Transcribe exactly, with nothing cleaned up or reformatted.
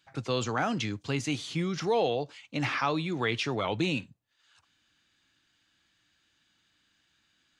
with those around you plays a huge role in how you rate your well-being.